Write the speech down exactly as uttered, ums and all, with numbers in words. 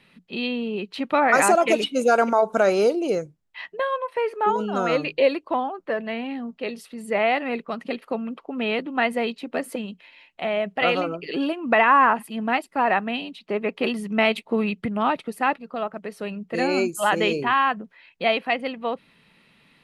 E, tipo, Mas será que eles aquele. fizeram mal pra ele? Não, não fez Ou mal, não. Ele, não? ele conta, né, o que eles fizeram, ele conta que ele ficou muito com medo, mas aí, tipo assim, é, para ele Aham. lembrar, assim, mais claramente, teve aqueles médicos hipnóticos, sabe, que coloca a pessoa em transe, Sei, lá sei. deitado, e aí faz ele voltar.